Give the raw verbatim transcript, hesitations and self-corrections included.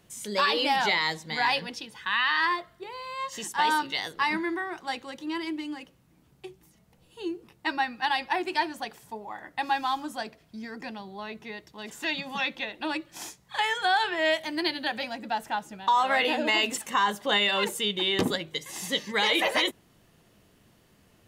Slave Jasmine. Right, when she's hot. Yeah. She's spicy um, Jasmine. I remember like looking at it and being like, it's pink. And my and I I think I was like four. And my mom was like, you're gonna like it. Like, so you like it. And I'm like, I love it. And then it ended up being like the best costume ever. Already like, Meg's cosplay O C D is like, this isn't right. This isn't